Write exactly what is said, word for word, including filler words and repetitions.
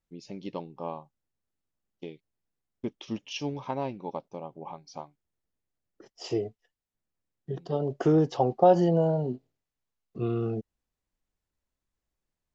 생기던가, 이게 그 둘 중 하나인 것 같더라고, 항상. 그치. 일단 그 전까지는, 음,